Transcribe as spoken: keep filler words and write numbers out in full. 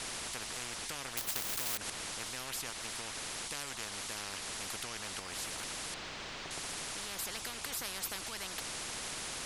ei tarvitsekaan, että ne asiat niinku täydentää niinku toinen toisiaan. Jos eli on kyse jostain kuitenkin